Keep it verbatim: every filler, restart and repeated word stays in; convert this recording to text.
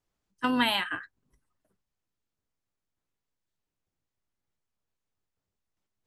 ทำไมอะคะ